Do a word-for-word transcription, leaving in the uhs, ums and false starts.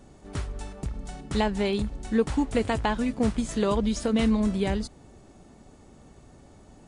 La veille, le couple est apparu complice lors du sommet mondial